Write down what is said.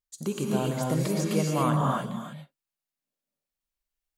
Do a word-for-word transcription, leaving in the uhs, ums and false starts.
Digitaalisten riskien maailmaan.